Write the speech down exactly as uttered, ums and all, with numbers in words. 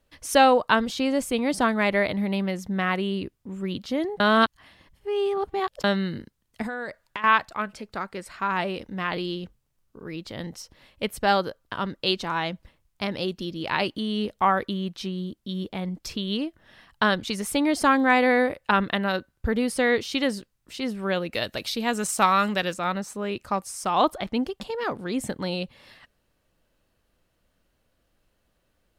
So um, she's a singer-songwriter, and her name is Maddie Regent. Uh, um, her at on TikTok is Hi Maddie Regent. It's spelled um H I M A D D I E R E G E N T. Um, she's a singer-songwriter um, and a producer. She does. She's really good. Like, she has a song that is honestly called Salt. I think it came out recently.